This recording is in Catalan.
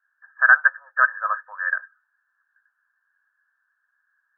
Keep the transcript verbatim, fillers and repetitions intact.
seran definitoris de les fogueres.